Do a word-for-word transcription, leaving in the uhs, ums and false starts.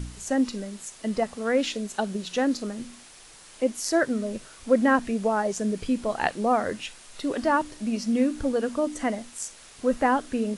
sentiments, and declarations of these gentlemen, it certainly would not be wise in the people at large to adopt these new political tenets without being